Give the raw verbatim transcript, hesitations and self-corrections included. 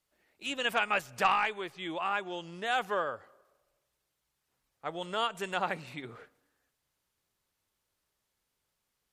Even if I must die with you, I will never, I will not deny you.